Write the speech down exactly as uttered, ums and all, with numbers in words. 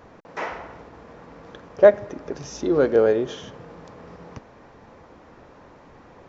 как ты красиво говоришь